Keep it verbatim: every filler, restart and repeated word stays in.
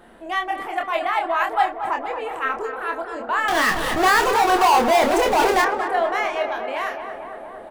งานมันใครจะไปได้วะทำไมขวัญไม่มีหาพึ่งพาคนอื่นบ้างอะน้าก็โทรไปบอกเด็กไม่ใช่บอกที่น้ามาเจอแม่เองแบบเนี้ย